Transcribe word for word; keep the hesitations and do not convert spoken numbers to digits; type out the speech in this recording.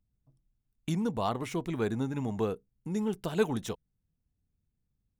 ഇന്ന് ബാർബർ ഷോപ്പിൽ വരുന്നതിന് മുമ്പ് നിങ്ങൾ തല കുളിച്ചോ?